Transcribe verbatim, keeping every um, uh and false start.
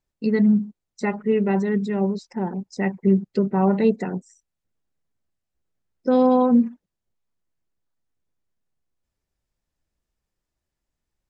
ইদানিং চাকরির বাজারের যে অবস্থা, চাকরি তো পাওয়াটাই টাফ। তো